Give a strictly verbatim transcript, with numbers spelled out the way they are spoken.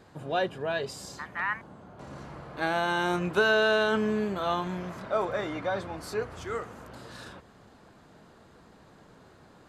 of white rice. And then? And then, um, oh, hey, you guys want soup? Sure.